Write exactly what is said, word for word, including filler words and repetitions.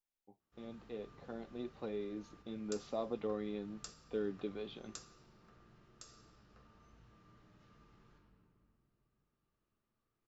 And it currently plays in the Salvadorian Third Division.